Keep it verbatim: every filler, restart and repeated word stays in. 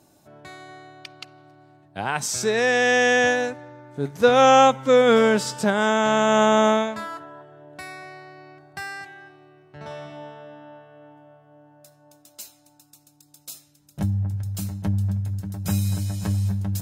I said for the first time,